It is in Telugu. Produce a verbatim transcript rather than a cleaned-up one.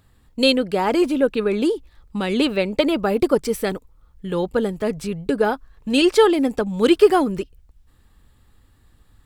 నేను గ్యారేజీలోకి వెళ్లి, మళ్ళీ వెంటనే బయటకొచ్చేసాను. లోపలంతా జిడ్డుగా, నిల్చోలేనంత మురికిగా ఉంది.